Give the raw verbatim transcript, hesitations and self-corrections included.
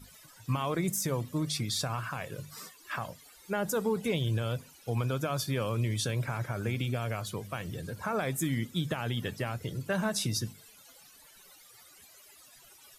Maurizio Gucci 杀害了。好，那这部电影呢，我们都知道是由女神卡卡 Lady Gaga 所扮演的，她来自于意大利的家庭，但她其实